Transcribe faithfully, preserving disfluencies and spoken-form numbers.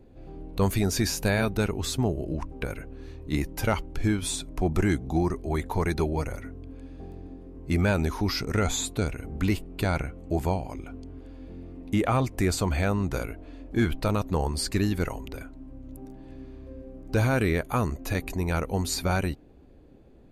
De finns i städer och småorter, i trapphus, på bryggor och i korridorer. I människors röster, blickar och val. I allt det som händer utan att någon skriver om det. Det här är anteckningar om Sverige.